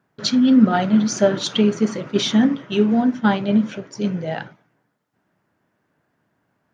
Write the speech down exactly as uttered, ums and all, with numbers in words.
Searching in binary search trees is efficient, you won't find any fruits in there.